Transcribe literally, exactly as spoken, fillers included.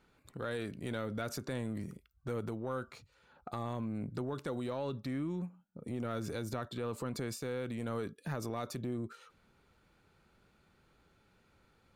right? You know, that's the thing. The the work, um, the work that we all do, you know, as as Doctor De La Fuente said, you know, it has a lot to do